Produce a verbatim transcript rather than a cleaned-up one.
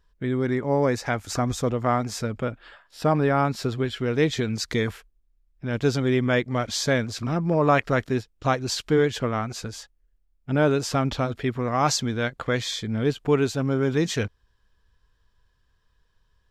we really always have some sort of answer, but some of the answers which religions give, you know, it doesn't really make much sense. And I'm more like like this, like the spiritual answers. I know that sometimes people ask me that question, you know, is Buddhism a religion?